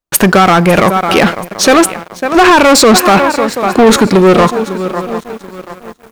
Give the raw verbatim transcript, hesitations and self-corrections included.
garagerockia. Sellaista vähän rososta kuusikymmentäluvun rockia.